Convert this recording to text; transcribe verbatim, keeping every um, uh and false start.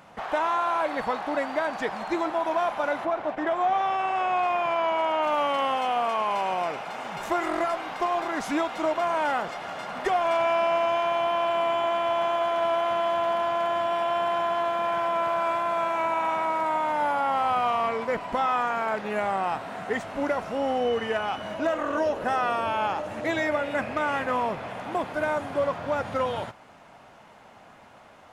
Está, y le faltó un enganche. Diego el Modo va para el cuarto, tiro, ¡gol! Ferran Torres y otro más. ¡Gol de España! Es pura furia. La Roja elevan las manos mostrando los cuatro.